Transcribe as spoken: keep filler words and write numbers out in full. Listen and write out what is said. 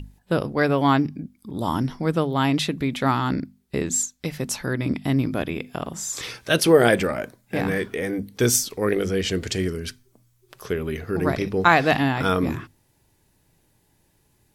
the where the lawn lawn where the line should be drawn is if it's hurting anybody else. That's where I draw it. Yeah. And it, and this organization in particular is clearly hurting right. people. I, the, I, um, yeah.